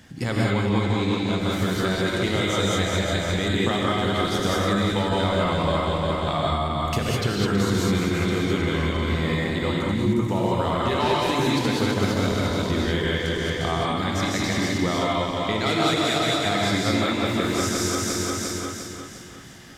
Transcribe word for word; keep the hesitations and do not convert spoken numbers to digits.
You have one movie that came out like maybe proper starting in ball. Kevin Turner was in and you know move the ball around. Did all the things you expect to do. Right? Um, I see execute well. And unlike unlike actually unlike the first.